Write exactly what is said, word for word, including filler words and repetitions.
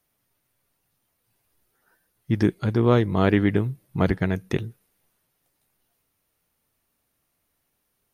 இது அதுவாய் மாறிவிடும் மறுகணத்தில்.